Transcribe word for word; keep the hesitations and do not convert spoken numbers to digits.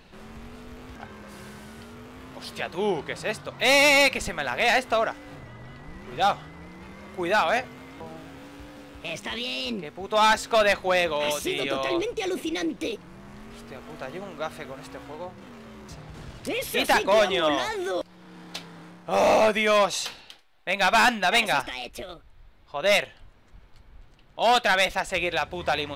Hostia, tú, ¿qué es esto? ¡Eh, eh, que se me laguea esto ahora! Cuidado. Cuidado, eh. Está bien. Qué puto asco de juego, ha sido tío. Totalmente alucinante. Hostia puta, llevo un gafe con este juego. Eso ¡quita, sí, coño! ¡Oh, Dios! Venga, va, anda, venga. Eso está hecho. Joder. Otra vez a seguir la puta limusina.